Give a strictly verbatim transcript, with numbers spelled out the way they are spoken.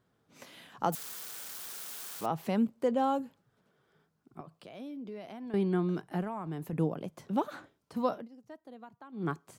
Att var femte dag. Okej, du är ännu inom ramen för dåligt. Va? Du ska tvätta det vartannat